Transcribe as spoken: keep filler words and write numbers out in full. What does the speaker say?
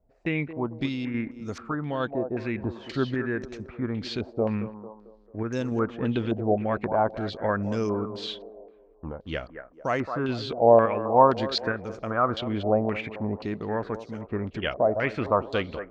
think would be the free market is a distributed computing system within which individual market actors are nodes. Yeah. Prices are a large extent of, I mean, obviously we use language to communicate, but we're also communicating through yeah. prices. Prices are signal.